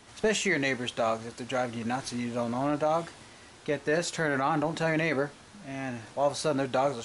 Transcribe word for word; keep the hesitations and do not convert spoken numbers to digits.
especially your neighbor's dogs if they're driving you nuts and you don't own a dog. Get this, turn it on, don't tell your neighbor, and all of a sudden their dogs will